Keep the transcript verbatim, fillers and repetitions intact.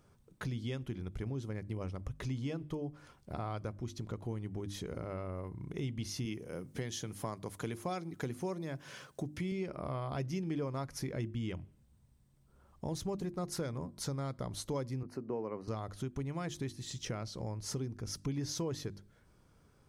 клиенту или напрямую звонят, неважно, по клиенту, допустим, какой-нибудь эй би си Pension Fund of California, купи один миллион акций ай би эм. Он смотрит на цену, цена там сто одиннадцать долларов за акцию, и понимает, что если сейчас он с рынка спылесосит